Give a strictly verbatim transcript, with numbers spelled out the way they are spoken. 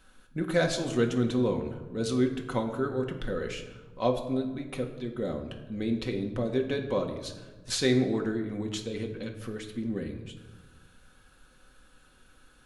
Newcastle's regiment alone, resolute to conquer or to perish, obstinately kept their ground, and maintained by their dead bodies the same order in which they had at first been ranged.